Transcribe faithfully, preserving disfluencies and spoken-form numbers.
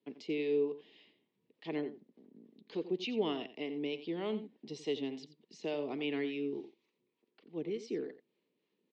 to kind of cook what you want and make your own decisions. So, I mean, are you, what is your